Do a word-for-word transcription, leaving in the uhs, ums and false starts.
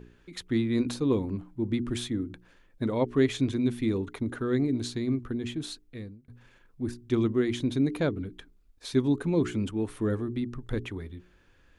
Experience alone will be pursued, and operations in the field concurring in the same pernicious end with deliberations in the cabinet, civil commotions will forever be perpetuated.